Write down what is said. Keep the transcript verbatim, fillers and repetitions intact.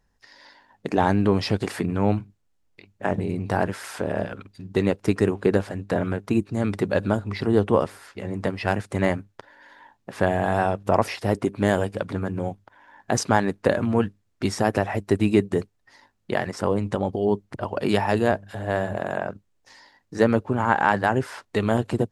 اللي عنده مشاكل في النوم. يعني انت عارف آه، الدنيا بتجري وكده، فانت لما بتيجي تنام بتبقى دماغك مش راضية تقف، يعني انت مش عارف تنام، فبتعرفش تهدي دماغك قبل ما النوم. اسمع ان التأمل بيساعد على الحتة دي جدا. يعني سواء انت مضغوط او اي حاجة، آه زي ما يكون ع- عارف دماغك كده